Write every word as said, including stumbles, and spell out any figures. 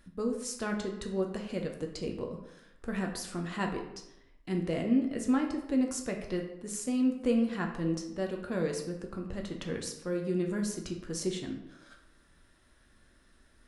Both started toward the head of the table, perhaps from habit, and then, as might have been expected, the same thing happened that occurs with the competitors for a university position.